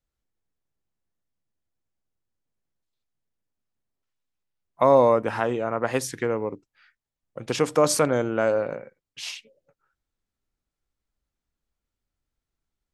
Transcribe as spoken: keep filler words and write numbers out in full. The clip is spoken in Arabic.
اه دي حقيقة، انا بحس كده برضه. انت شفت اصلا ال ش-